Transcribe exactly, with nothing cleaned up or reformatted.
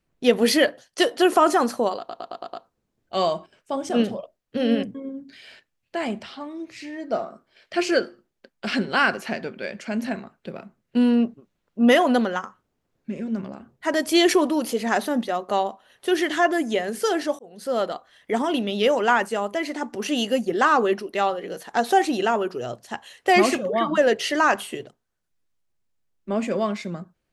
也不是，就就是方向错了。呃，方向错嗯了。嗯嗯，嗯，带汤汁的，它是很辣的菜，对不对？川菜嘛，对吧？嗯，没有那么辣，没有那么辣。它的接受度其实还算比较高，就是它的颜色是红色的，然后里面也有辣椒，但是它不是一个以辣为主调的这个菜，啊，算是以辣为主调的菜，但毛是不是为血旺，了吃辣去的。毛血旺是吗？